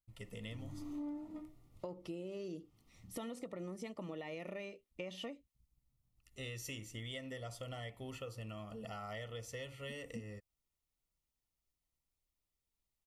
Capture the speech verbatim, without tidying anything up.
que tenemos. Ok. ¿Son los que pronuncian como la R R? Eh, sí, si bien de la zona de Cuyo, sino la R C R... Eh,